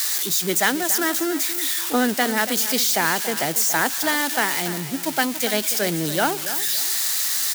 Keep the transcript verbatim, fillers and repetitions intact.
ich will es anders machen. Und dann habe ich gestartet als Butler bei einem Hypobankdirektor in New York.